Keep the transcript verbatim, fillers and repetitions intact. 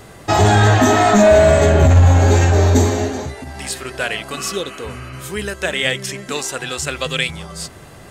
Disfrutar el concierto fue la tarea exitosa de los salvadoreños.